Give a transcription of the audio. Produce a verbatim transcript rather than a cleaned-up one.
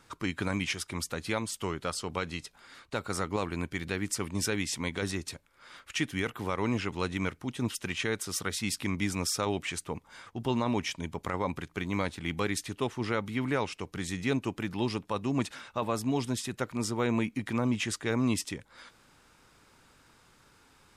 по экономическим статьям стоит освободить. Так озаглавлена передовица в «Независимой газете». В четверг в Воронеже Владимир Путин встречается с российским бизнес-сообществом. Уполномоченный по правам предпринимателей Борис Титов уже объявлял, что президенту предложат подумать о возможности так называемой экономической амнистии.